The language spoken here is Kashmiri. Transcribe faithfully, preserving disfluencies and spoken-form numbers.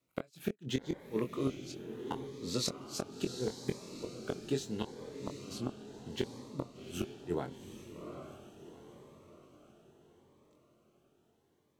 پیسفک جدید ملک ٲسۍ زٕ ساس سَتھ کِس رٮ۪تہٕ کِس نومبرس منٛز جنگ زور دِوان